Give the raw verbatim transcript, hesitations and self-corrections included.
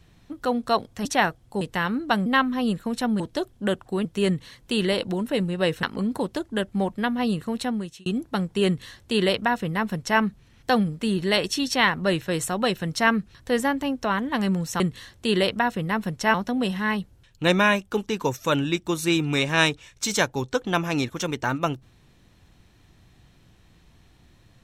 công cộng thanh trả cổ mười tám bằng năm hai nghìn không trăm mười một tức đợt cuối tiền tỷ lệ bốn phẩy mười bảy phần trăm, tạm ứng cổ tức đợt một năm hai nghìn không trăm mười chín bằng tiền tỷ lệ ba phẩy năm phần trăm. Tổng tỷ lệ chi trả bảy phẩy sáu mươi bảy phần trăm, thời gian thanh toán là ngày sáu tỷ lệ ba phẩy năm phần trăm sáu tháng mười hai. Ngày mai, công ty cổ phần Licoji mười hai chi trả cổ tức năm hai nghìn không trăm mười tám bằng